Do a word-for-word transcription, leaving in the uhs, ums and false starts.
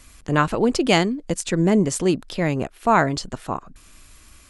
Then off it went again, its tremendous leap carrying it far into the fog.